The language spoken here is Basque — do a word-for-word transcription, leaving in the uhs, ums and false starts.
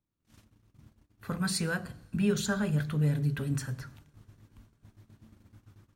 Formazioak bi osagai hartu behar ditu aintzat.